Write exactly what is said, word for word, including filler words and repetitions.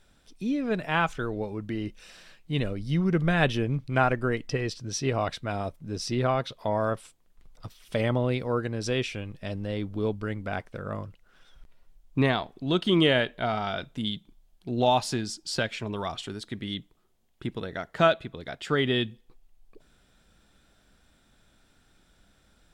even after what would be, you know, you would imagine not a great taste in the Seahawks' mouth, the Seahawks are a, a family organization, and they will bring back their own. Now, looking at uh, the losses section on the roster, this could be people that got cut, people that got traded.